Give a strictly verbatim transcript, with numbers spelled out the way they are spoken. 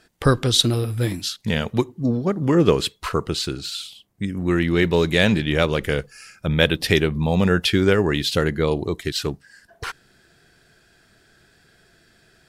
purpose and other things. Yeah. What, what were those purposes? Were you able, again, did you have like a, a meditative moment or two there where you started to go, okay, so